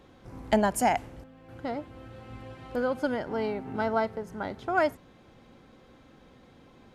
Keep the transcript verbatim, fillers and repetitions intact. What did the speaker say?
And that's it. Okay. Because ultimately, my life is my choice.